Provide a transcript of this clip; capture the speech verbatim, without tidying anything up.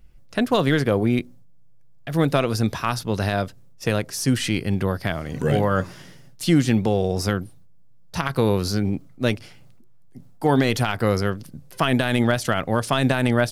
ten, twelve years ago, we everyone thought it was impossible to have, say, like sushi in Door County right. or fusion bowls or tacos and like gourmet tacos or fine dining restaurant or a fine dining restaurant